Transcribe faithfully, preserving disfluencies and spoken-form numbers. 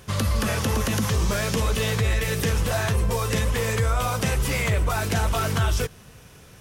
Мы будем, мы будем верить и ждать, будем вперед идти, пока под наши